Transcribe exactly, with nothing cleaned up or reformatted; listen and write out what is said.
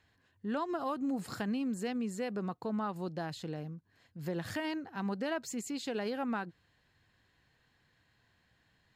לא מאוד מובחנים זה מזה במקום העבודה שלהם, ולכן המודל הבסיסי של העיר המעגלית